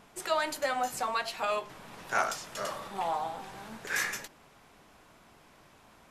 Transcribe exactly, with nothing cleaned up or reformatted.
Just go into them with so much hope. Pass. Oh. Aww.